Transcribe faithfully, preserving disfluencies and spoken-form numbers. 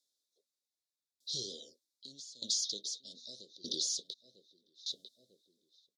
Here, incense sticks and other Buddhist